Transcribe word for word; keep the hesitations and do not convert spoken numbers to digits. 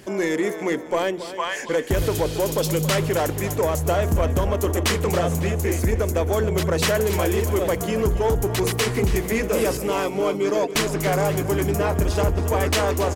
Рифмы, панч, ракету вот-вот пошлет нахер орбиту, оставив от дома только битум разбитый. С видом довольным и прощальной молитвой покину толпу пустых индивидов. Я знаю, мой мирок не за горами, в иллюминатор сжаты поедаю глаза.